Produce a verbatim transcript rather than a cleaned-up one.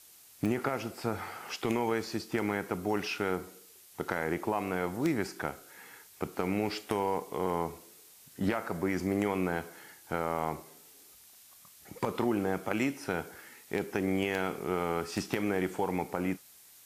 Мне кажется, что новая система — это больше такая рекламная вывеска, потому что э, якобы измененная э, патрульная полиция — это не э, системная реформа полиции.